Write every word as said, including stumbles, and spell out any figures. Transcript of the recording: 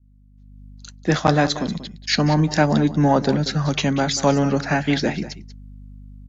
دخالت کنید. شما می توانید معادلات حاکم بر سالن را تغییر دهید.